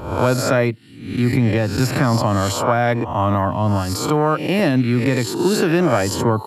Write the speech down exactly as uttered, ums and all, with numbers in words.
website. You can get discounts on our swag on our online store, and you get exclusive invites to our